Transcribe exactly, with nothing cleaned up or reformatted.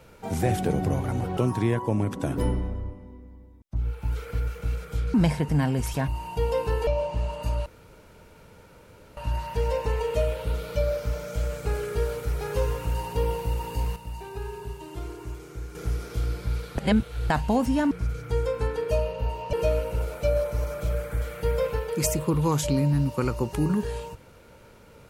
Δεύτερο πρόγραμμα των τρία κόμμα επτά. Μέχρι την αλήθεια. Ε, τα πόδια. Η στιχουργός Λίνα Νικολακοπούλου.